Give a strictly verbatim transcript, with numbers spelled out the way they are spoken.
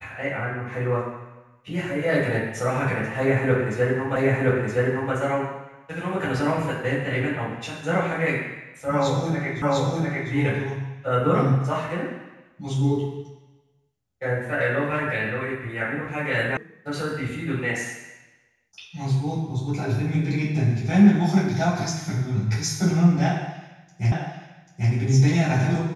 حقائق عنه حلوة. في حقيقة كانت بصراحة كانت حاجة حلوة بالنسبة لي إن هم حاجة حلوة بالنسبة لي إن هم زرعوا فاكر إن هم كانوا زرعوا فدان تقريبًا أو مش عارف زرعوا حاجة زرعوا مضبوط، حاجة زرعوا مضبوط، حاجة كبيرة مضبوط. آآ ذرة إمم. صح كده؟ مضبوط. كان ف اللي هو فعلًا كان اللي هو إيه، بيعملوا حاجة لها في نفس الوقت بيفيدوا الناس. مضبوط، مضبوط، لأ الفيلم كبير جدًا، أنت فاهم المخرج بتاعه كريستوفر نولان، كريستوفر نولان ده يعني يعني بالنسبة لي أنا باعتبره